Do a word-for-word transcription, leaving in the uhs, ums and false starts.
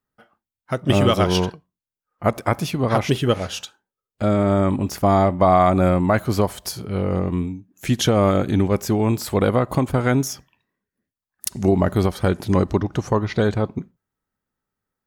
Hat mich also, überrascht. Hat, hat dich überrascht? Hat mich überrascht. Ähm, und zwar war eine Microsoft ähm, Feature-Innovations-Whatever-Konferenz, wo Microsoft halt neue Produkte vorgestellt hat.